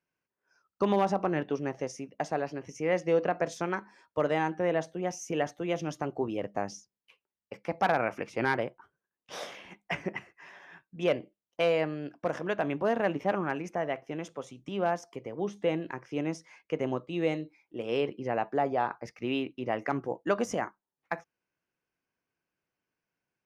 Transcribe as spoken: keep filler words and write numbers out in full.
¿Cómo vas a poner tus necesi o sea, las necesidades de otra persona por delante de las tuyas si las tuyas no están cubiertas? Es que es para reflexionar, ¿eh? Bien, em, por ejemplo, también puedes realizar una lista de acciones positivas que te gusten, acciones que te motiven, leer, ir a la playa, escribir, ir al campo, lo que sea.